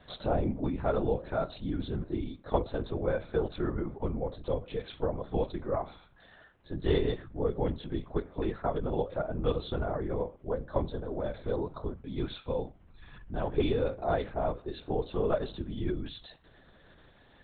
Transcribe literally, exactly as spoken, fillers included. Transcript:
This time we had a look at using the content-aware filter to remove unwanted objects from a photograph. Today we're going to be quickly having a look at another scenario when content-aware fill could be useful. Now here I have this photo that is to be used.